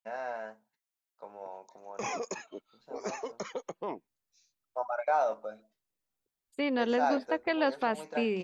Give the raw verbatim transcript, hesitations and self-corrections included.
Ah, como, como, el- ¿cómo se llama eso? Como amargado, pues. Sí, no les gusta Exacto, que como los ellos son muy tranquilos. fastidie.